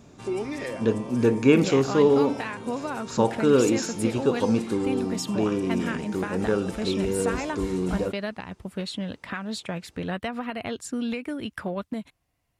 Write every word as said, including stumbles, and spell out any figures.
The the games also, soccer is difficult for me to play, to handle the players. To... Og en fætter, der er professionel Counter-Strike-spiller. Derfor har det altid ligget i kortene,